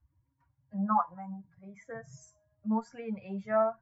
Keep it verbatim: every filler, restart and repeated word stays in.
not many places mostly in asia